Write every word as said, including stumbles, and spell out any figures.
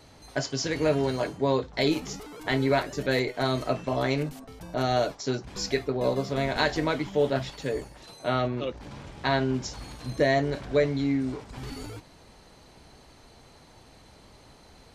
a specific level in like World eight, and you activate um, a vine uh, to skip the world or something. Actually, it might be four dash two. Um, okay. And then when you